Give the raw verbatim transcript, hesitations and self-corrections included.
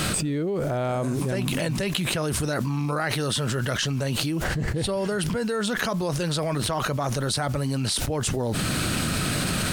to you. Um, thank you, and thank you, Kelly, for that miraculous introduction. Thank you. So there's been there's a couple of things I want to talk about that is happening in the sports world.